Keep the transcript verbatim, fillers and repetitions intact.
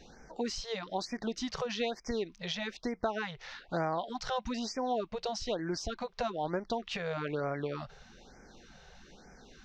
Haussier. Ensuite le titre G F T, G F T pareil, euh, entrée en position euh, potentielle le cinq octobre en même temps que le, le